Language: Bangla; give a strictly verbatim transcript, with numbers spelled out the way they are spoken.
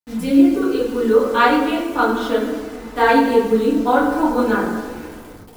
যেহেতু এগুলো আইগেন ফাংশন তাই এগুলি অর্থোগোনাল।